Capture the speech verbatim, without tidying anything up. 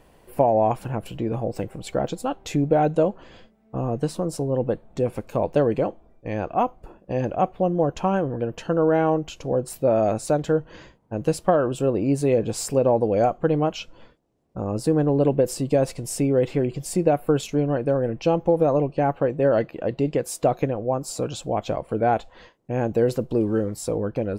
fall off and have to do the whole thing from scratch. It's not too bad though. Uh, this one's a little bit difficult. There we go. And up and up one more time. We're going to turn around towards the center. And this part was really easy. I just slid all the way up pretty much. Uh, zoom in a little bit so you guys can see right here. You can see that first rune right there. We're going to jump over that little gap right there. I, I did get stuck in it once, so just watch out for that. And there's the blue rune. So we're going to